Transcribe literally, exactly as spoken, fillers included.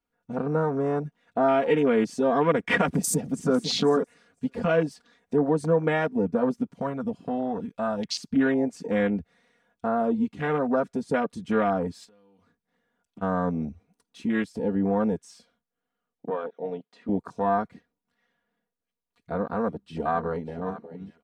I don't know, man. Uh, anyway, so I'm going to cut this episode short because there was no Mad Lib. That was the point of the whole uh, experience, and uh, you kind of left us out to dry. So, um, cheers to everyone. It's, what, only two o'clock? I don't, I don't have a job right now.